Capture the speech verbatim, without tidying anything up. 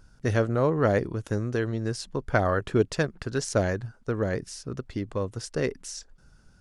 They have no right within their municipal power to attempt to decide the rights of the people of the states.